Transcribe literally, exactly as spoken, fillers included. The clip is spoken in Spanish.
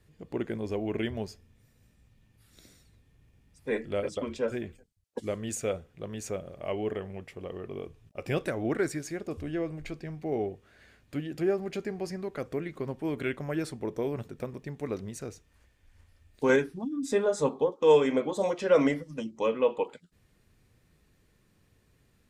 porque nos aburrimos. Sí, La, la, escuchas. sí, la misa, la misa aburre mucho, la verdad. A ti no te aburre, sí es cierto, tú llevas mucho tiempo, tú, lle- tú llevas mucho tiempo siendo católico, no puedo creer cómo hayas soportado durante tanto tiempo las misas. Pues no, sí la soporto y me gusta mucho ir a misas del pueblo porque